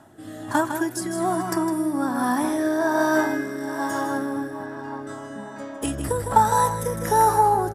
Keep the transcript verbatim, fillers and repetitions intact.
अब जो तू आया, एक बात कहूँ